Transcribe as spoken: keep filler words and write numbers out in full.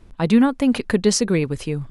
I do not think it could disagree with you.